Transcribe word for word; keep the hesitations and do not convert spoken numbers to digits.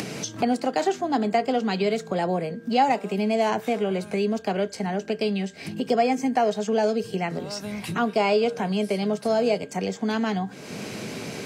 En nuestro caso es fundamental que los mayores colaboren y ahora que tienen edad de hacerlo les pedimos que abrochen a los pequeños y que vayan sentados a su lado vigilándoles, aunque a ellos también tenemos todavía que echarles una mano